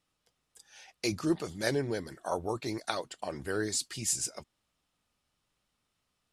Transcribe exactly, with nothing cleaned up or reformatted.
A group of men and women are working out on various pieces of